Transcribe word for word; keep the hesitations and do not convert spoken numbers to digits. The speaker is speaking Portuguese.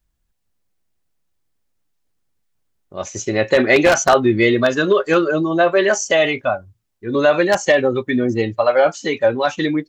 Nossa, esse Neto é, é engraçado de ver ele, mas eu não, eu, eu não levo ele a sério, hein, cara. Eu não levo ele a sério nas opiniões dele. Falar a verdade pra você, cara. Eu não acho ele muito